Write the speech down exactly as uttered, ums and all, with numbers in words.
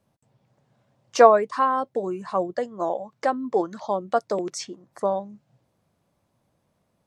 在他背後的我根本看不到前方